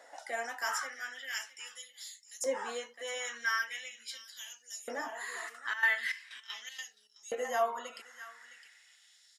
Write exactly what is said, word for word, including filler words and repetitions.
কেননা কাছের মানুষের আত্মীয়দের কাছে বিয়েতে না গেলে ভীষণ খারাপ লাগে না। আর আমরা বিয়েতে যাবো বলে